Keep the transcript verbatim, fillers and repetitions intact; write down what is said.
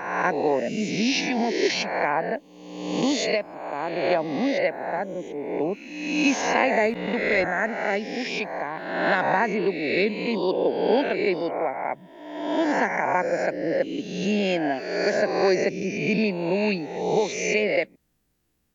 Agora, existe uma puxada dos deputados, de alguns deputados do futuro, que sai daí do plenário para ir fuxicar na base do governo quem votou contra, quem votou a favor. Vamos acabar com essa coisa pequena, com essa coisa que diminui você, deputado.